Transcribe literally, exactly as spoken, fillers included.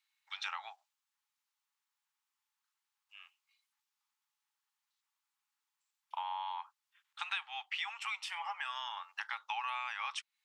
문제라고? 음. 어, 근데 뭐 비용적인 측면 하면 약간 너랑 여자친구